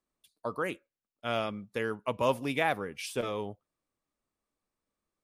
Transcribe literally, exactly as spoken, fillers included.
are great. Um, they're above league average. So